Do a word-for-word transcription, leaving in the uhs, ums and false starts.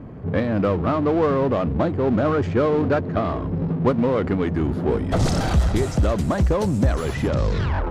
and around the world on Mike O'Mara Show dot com. What more can we do for you? It's the Mike O'Mara Show.